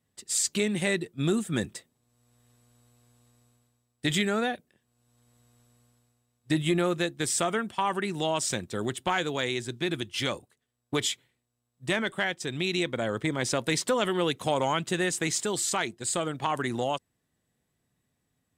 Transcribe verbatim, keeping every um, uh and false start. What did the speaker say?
skinhead movement. Did you know that? Did you know that the Southern Poverty Law Center, which, by the way, is a bit of a joke, which Democrats and media, but I repeat myself, they still haven't really caught on to this. They still cite the Southern Poverty Law